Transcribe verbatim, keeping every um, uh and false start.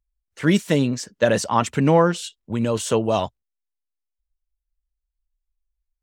Three things that as entrepreneurs, we know so well.